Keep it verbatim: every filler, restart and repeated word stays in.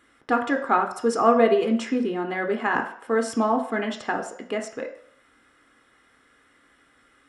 Doctor Crofts was already in treaty on their behalf for a small furnished house at Guestwick.